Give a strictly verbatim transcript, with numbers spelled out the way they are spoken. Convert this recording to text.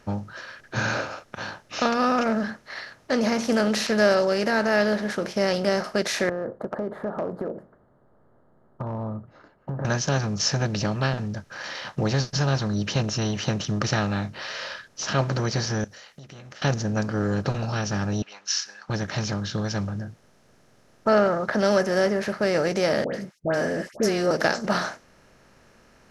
哦，啊，那你还挺能吃的。我一大袋乐事薯片应该会吃，就可以吃好久。哦，我可能是那种吃的比较慢的，我就是那种一片接一片停不下来，差不多就是一边看着那个动画啥的，一边吃或者看小说什么的。嗯，可能我觉得就是会有一点呃罪恶感吧。